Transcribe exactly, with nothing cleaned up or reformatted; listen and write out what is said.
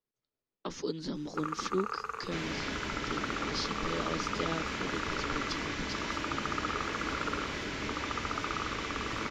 Auf unserem Rundflug können Sie den Archipel aus der Vogelperspektive betrachten.